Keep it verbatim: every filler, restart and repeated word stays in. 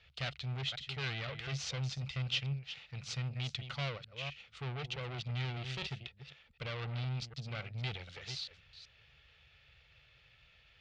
Captain wished to carry out his son's intention and send me to college, for which I was nearly fitted, but our means did not admit of this.